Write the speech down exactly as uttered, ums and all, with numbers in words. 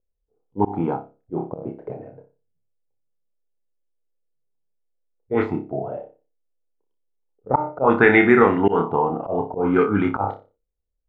Lukija Jukka Pitkänen. Esipuhe. Rakkauteni Viron luontoon alkoi jo yli